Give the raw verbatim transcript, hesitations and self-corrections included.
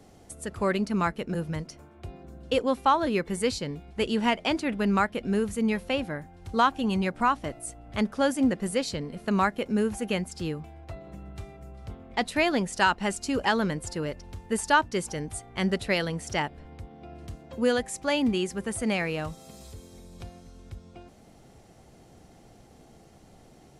according to market movement. It will follow your position that you had entered when market moves in your favor, locking in your profits, and closing the position if the market moves against you. A trailing stop has two elements to it, the stop distance and the trailing step. We'll explain these with a scenario.